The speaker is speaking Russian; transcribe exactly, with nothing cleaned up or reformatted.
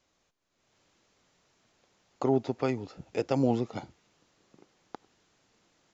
круто поют это музыка